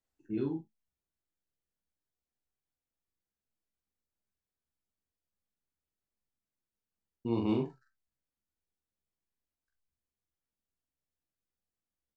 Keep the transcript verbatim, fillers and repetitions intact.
Eu, uhum,